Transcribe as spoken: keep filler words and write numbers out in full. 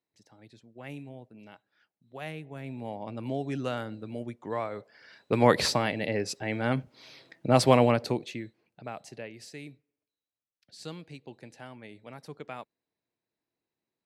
Just tiny, just way more than that. Way, way more. And the more we learn, the more we grow, the more exciting it is. Amen? And that's what I want to talk to you about today. You see, some people can tell me, when I talk about